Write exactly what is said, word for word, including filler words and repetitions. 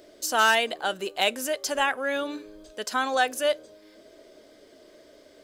side of the exit to that room, the tunnel exit.